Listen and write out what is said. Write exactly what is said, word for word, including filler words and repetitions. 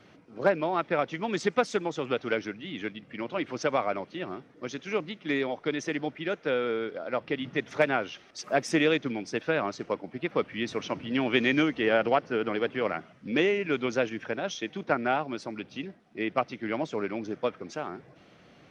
Vraiment, impérativement, mais c'est pas seulement sur ce bateau-là que je le dis, je le dis depuis longtemps, il faut savoir ralentir. Hein. Moi j'ai toujours dit qu'on reconnaissait les bons pilotes euh, à leur qualité de freinage. Accélérer, tout le monde sait faire, hein, c'est pas compliqué, il faut appuyer sur le champignon vénéneux qui est à droite dans les voitures là. Mais le dosage du freinage, c'est tout un art, me semble-t-il, et particulièrement sur les longues épreuves comme ça. Hein.